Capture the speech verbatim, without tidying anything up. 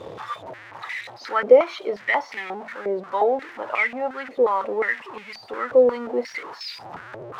Swadesh is best known for his bold but arguably flawed work in historical linguistics.